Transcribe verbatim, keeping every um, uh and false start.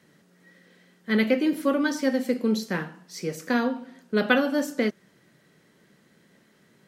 En aquest informe s'hi ha de fer constar, si escau, la part de despesa